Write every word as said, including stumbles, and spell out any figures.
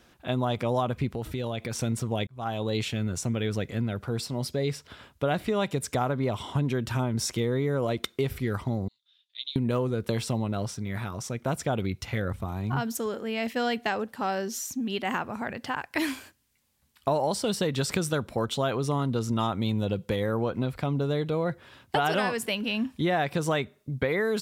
And like a lot of people feel like a sense of like violation that somebody was like in their personal space. But I feel like it's got to be a hundred times scarier. Like if you're home and you know that there's someone else in your house, like that's got to be terrifying. Absolutely. I feel like that would cause me to have a heart attack. I'll also say just because their porch light was on does not mean that a bear wouldn't have come to their door. But That's I what I was thinking. Yeah, because like bears